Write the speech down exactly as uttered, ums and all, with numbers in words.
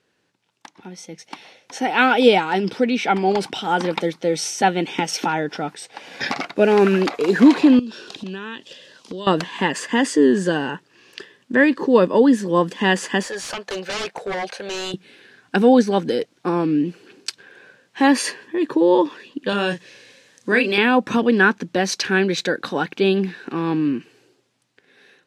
Five, six. So, uh, yeah, I'm pretty sure, I'm almost positive there's there's seven Hess fire trucks. But, um, who can not love Hess? Hess is, uh, very cool. I've always loved Hess. Hess is something very cool to me. I've always loved it. Um, Hess, very cool. Uh, right now, probably not the best time to start collecting. Um,